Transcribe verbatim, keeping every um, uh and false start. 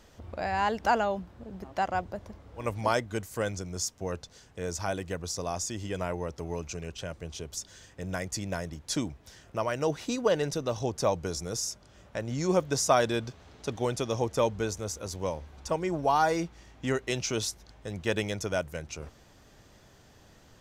One of my good friends in this sport is Haile Gebrselassie. He and I were at the World Junior Championships in nineteen ninety-two. Now, I know he went into the hotel business, and you have decided to go into the hotel business as well. Tell me why your interest in getting into that venture.